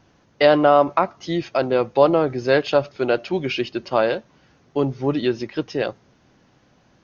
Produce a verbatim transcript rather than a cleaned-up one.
Er nahm aktiv an der Bonner Gesellschaft für Naturgeschichte teil und wurde ihr Sekretär.